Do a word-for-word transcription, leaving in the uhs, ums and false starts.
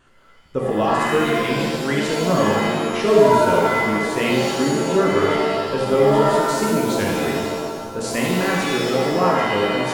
The philosophers of ancient Greece and Rome showed themselves to be the same true observers as those of succeeding centuries, the same masters of the logical and